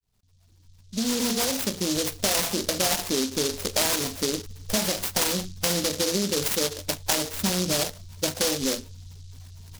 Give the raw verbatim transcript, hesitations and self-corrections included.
The university was partly evacuated to Almaty, Kazakhstan, under the leadership of Alexander Yakovlev.